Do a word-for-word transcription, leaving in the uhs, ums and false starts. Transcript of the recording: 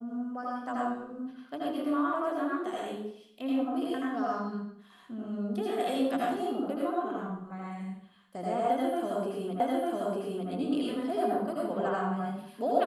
quan tâm tới những cái món đó cho lắm, tại em không biết ăn gòn. Ừm, chắc là em cảm thấy một cái món lòng mà tại ra đến với thời kỳ mà đến với thời kỳ mà đến điểm em thấy là một cái bộ lòng mà bốn